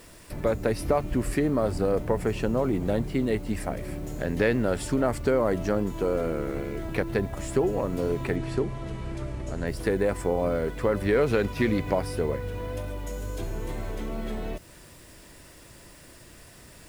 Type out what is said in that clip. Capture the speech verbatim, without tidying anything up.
But I started to film as a professional in nineteen eighty-five. And then uh, soon after I joined uh, Captain Cousteau on uh, Calypso. And I stayed there for uh, twelve years until he passed away.